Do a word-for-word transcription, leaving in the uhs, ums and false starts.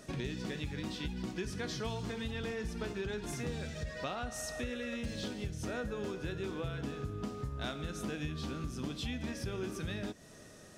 Петька, не кричи, ты с кошелками не лезь поперед всех. Поспели вишни в саду дяди Вади, а вместо вишен звучит веселый смех.